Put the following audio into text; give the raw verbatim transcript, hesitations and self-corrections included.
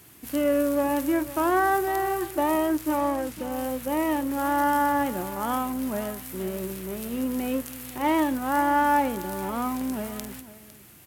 Two of your father's best horses, and ride along with me, me, me, and ride along with me.